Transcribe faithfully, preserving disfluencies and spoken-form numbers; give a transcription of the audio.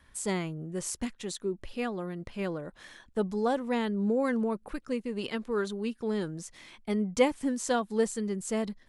sang. The spectres grew paler and paler. The blood ran more and more quickly through the emperor's weak limbs, and Death himself listened and said,